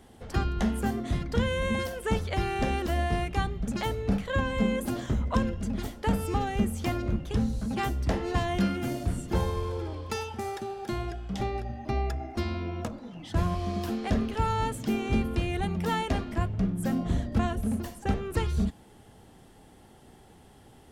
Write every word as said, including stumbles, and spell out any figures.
Tatzen drehen sich elegant im Kreis und das Mäuschen kichert leis. Schau im Gras, die vielen kleinen Katzen fassen sich